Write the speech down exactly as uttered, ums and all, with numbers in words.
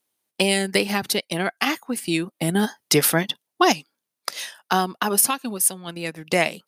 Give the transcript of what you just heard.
and they have to interact with you in a different way. Um, I was talking with someone the other day,